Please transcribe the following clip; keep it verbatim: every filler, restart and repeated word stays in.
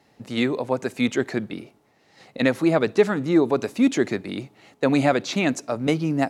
view of what the future could be. And if we have a different view of what the future could be, then we have a chance of making that